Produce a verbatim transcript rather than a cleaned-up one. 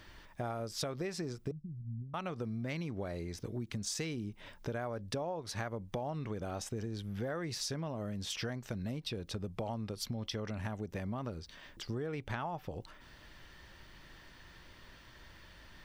Uh, so this is one of the many ways that we can see that our dogs have a bond with us that is very similar in strength and nature to the bond that small children have with their mothers. It's really powerful.